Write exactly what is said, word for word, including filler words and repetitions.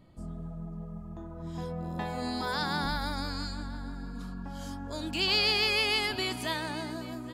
Uma, um